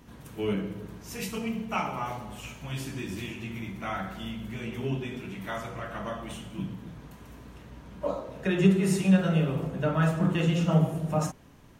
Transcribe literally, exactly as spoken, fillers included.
Foi. Vocês estão entalados com esse desejo de gritar que ganhou dentro de casa para acabar com isso tudo? Acredito que sim, né, Danilo? Ainda mais porque a gente não faz